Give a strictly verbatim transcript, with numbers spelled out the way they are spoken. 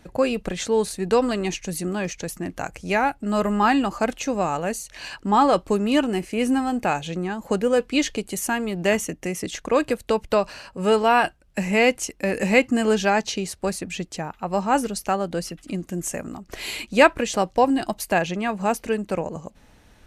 якої прийшло усвідомлення, що зі мною щось не так. Я нормально харчувалась, мала помірне фізнавантаження, ходила пішки ті самі десять тисяч кроків, тобто вела Геть, геть нележачий спосіб життя, а вага зростала досить інтенсивно. Я пройшла повне обстеження в гастроентеролога.